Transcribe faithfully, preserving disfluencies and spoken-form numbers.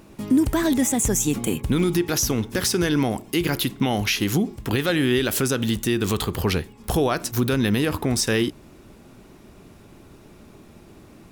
nous parle de sa société. Nous nous déplaçons personnellement et gratuitement chez vous pour évaluer la faisabilité de votre projet. ProWatt vous donne les meilleurs conseils